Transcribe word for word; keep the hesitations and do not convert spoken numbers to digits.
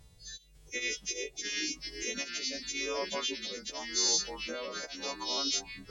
En este sentido, por supuesto, porque ahora no con